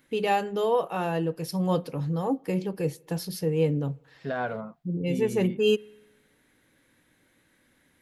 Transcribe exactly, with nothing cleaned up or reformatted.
inspirando a lo que son otros, ¿no? ¿Qué es lo que está sucediendo? Claro. En ese Y sentido,